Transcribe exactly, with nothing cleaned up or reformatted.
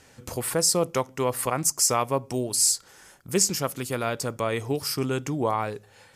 Professor Doktor Franz Xaver Boos, wissenschaftlicher Leiter bei Hochschule Dual.